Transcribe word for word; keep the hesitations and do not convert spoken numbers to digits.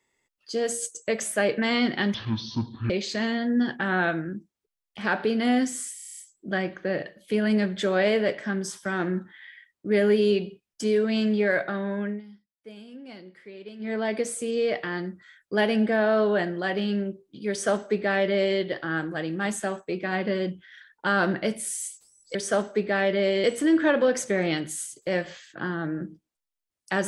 Just excitement, anticipation, um, happiness, like the feeling of joy that comes from really doing your own thing and creating your legacy and letting go and letting yourself be guided, um, letting myself be guided. Um, it's yourself be guided. It's an incredible experience if, um,